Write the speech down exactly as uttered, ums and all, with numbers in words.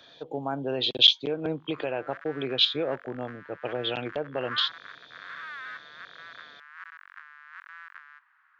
Aquesta comanda de gestió no implicarà cap obligació econòmica per la Generalitat Valenciana.